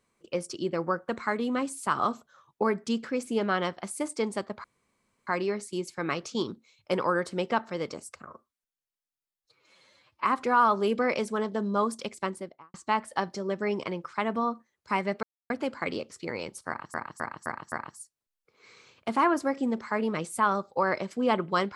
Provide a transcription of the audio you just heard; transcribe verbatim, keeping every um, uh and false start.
is to either work the party myself or decrease the amount of assistance that the party receives from my team in order to make up for the discount. After all, labor is one of the most expensive aspects of delivering an incredible private birthday party experience for us, for us, for us, for us, for us. If I was working the party myself, or if we had one